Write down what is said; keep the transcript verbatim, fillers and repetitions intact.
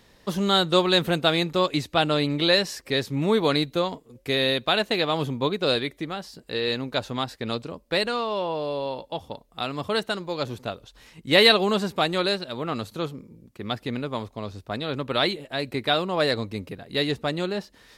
Es un doble enfrentamiento hispano-inglés que es muy bonito, que parece que vamos un poquito de víctimas, eh, en un caso más que en otro, pero ojo, a lo mejor están un poco asustados. Y hay algunos españoles, bueno, nosotros que más que menos vamos con los españoles, ¿no? Pero hay, hay que cada uno vaya con quien quiera. Y hay españoles